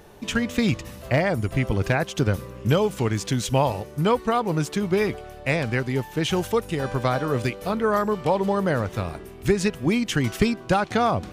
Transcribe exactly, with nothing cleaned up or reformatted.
treat feet and the people attached to them. No foot is too small, no problem is too big, and they're the official foot care provider of the Under Armour Baltimore Marathon. Visit we treat feet dot com.